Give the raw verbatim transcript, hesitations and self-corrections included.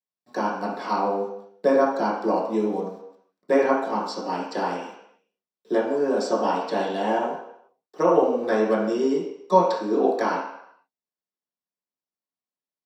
การบรรเทาได้รับการปลอบโยนได้รับความสบายใจและเมื่อสบายใจแล้วพระองค์ในวันนี้ก็ถือโอกาส